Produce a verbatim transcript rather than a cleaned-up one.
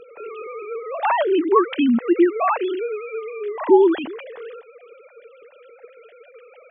Finally working with your body. Cooling.